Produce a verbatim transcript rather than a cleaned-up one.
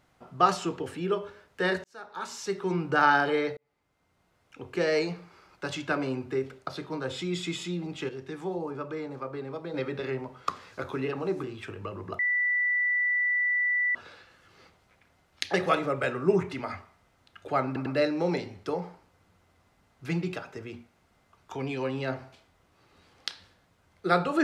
basso profilo, terza assecondare, ok? Tacitamente, assecondare, sì sì sì, vincerete voi, va bene, va bene, va bene, vedremo, raccoglieremo le briciole, bla bla bla. E qua arriva il bello, l'ultima, quando è il momento, vendicatevi, con ironia. Laddove